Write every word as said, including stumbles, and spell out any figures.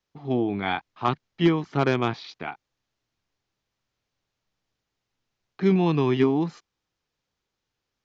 報が発表されました。雲の様子